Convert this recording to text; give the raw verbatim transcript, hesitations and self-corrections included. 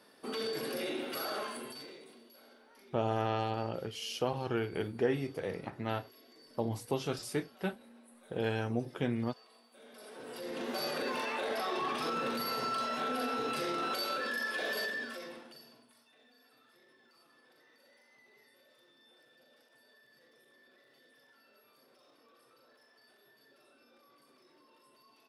فالشهر الجاي تق- احنا خمستاشر ستة. آه، ممكن مثلا